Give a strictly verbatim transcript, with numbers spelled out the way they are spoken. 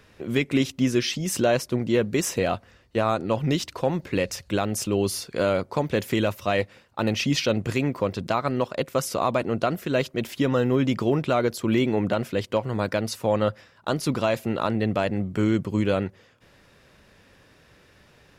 wirklich diese Schießleistung, die er bisher ja noch nicht komplett glanzlos, äh, komplett fehlerfrei an den Schießstand bringen konnte, daran noch etwas zu arbeiten und dann vielleicht mit vier mal null die Grundlage zu legen, um dann vielleicht doch nochmal ganz vorne anzugreifen an den beiden Bö-Brüdern.